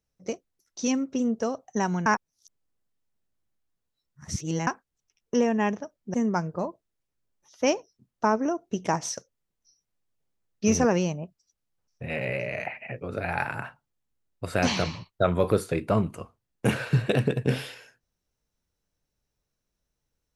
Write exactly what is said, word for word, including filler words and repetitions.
¿Quién pintó la Mona Lisa? Así la Leonardo en Bangkok. C. Pablo Picasso. Piénsala bien, ¿eh? Eh, o sea, o sea, tam- tampoco estoy tonto.